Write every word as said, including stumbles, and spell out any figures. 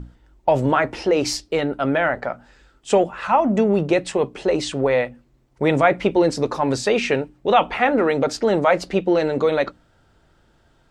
of my place in America. So how do we get to a place where we invite people into the conversation without pandering, but still invites people in and going like,